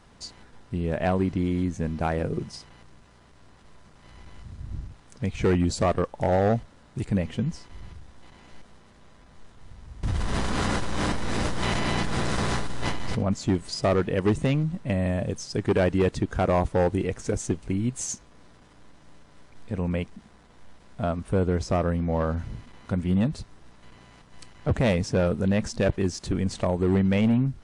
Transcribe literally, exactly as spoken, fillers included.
the uh, L E Ds and diodes. Make sure you solder all the connections. So once you've soldered everything, uh, it's a good idea to cut off all the excessive leads. It'll make um, further soldering more convenient. Okay, so the next step is to install the remaining